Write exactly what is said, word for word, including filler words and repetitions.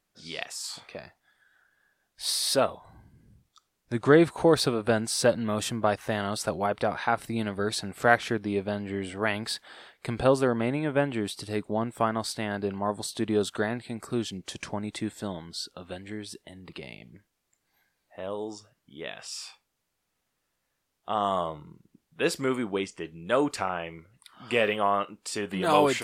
Yes. Okay. So, the grave course of events set in motion by Thanos that wiped out half the universe and fractured the Avengers' ranks compels the remaining Avengers to take one final stand in Marvel Studios' grand conclusion to twenty-two films, Avengers Endgame. Hells yes. Um, this movie wasted no time getting on to the no, emotion.